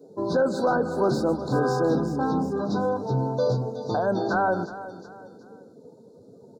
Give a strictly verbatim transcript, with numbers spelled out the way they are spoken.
just right for some kissing, and I